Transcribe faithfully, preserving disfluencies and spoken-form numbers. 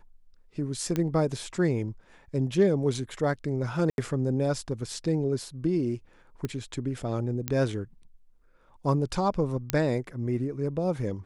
He was sitting by the stream, and Jim was extracting the honey from the nest of a stingless bee, which is to be found in the desert, on the top of a bank immediately above him.